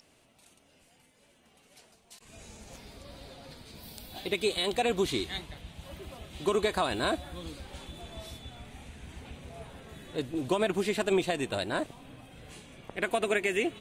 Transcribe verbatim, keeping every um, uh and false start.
এটা কি অ্যাঙ্কারের ভুসি? গরুকে খাওয়ায় না? গমের ভুসির সাথে মিশাই দিতে হয় না? এটা কত করে কেজি?